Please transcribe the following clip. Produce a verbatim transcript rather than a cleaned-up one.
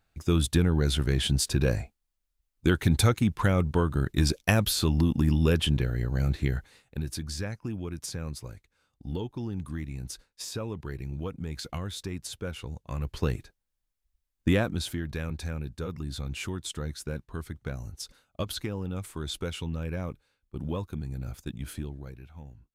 Make those dinner reservations today. Their Kentucky Proud Burger is absolutely legendary around here, and it's exactly what it sounds like. Local ingredients celebrating what makes our state special on a plate. The atmosphere downtown at Dudley's on Short strikes that perfect balance. Upscale enough for a special night out, but welcoming enough that you feel right at home.